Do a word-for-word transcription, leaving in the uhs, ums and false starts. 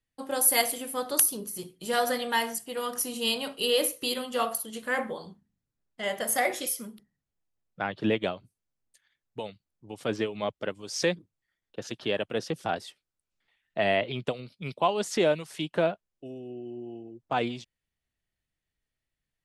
no processo de fotossíntese. Já os animais inspiram oxigênio e expiram dióxido de carbono. É, tá certíssimo. Ah, que legal. Bom, vou fazer uma para você, que essa aqui era para ser fácil. É, então, em qual oceano fica o país